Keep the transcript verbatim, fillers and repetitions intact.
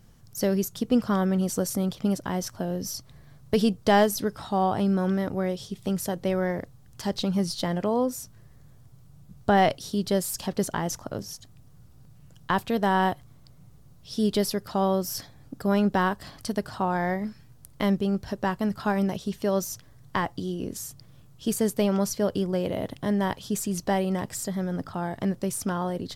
So he's keeping calm and he's listening, keeping his eyes closed. But he does recall a moment where he thinks that they were touching his genitals, but he just kept his eyes closed. After that, he just recalls going back to the car and being put back in the car, and that he feels at ease. He says they almost feel elated, and that he sees Betty next to him in the car and that they smile at each